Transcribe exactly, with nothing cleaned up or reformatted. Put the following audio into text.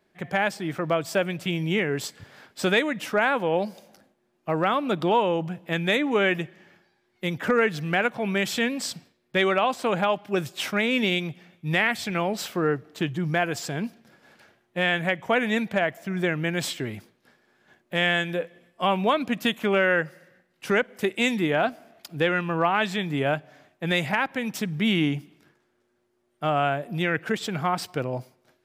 capacity for about seventeen years. So they would travel around the globe, and they would encourage medical missions. They would also help with training nationals for to do medicine, and had quite an impact through their ministry. And on one particular trip to India, they were in Miraj, India, and they happened to be uh, near a Christian hospital.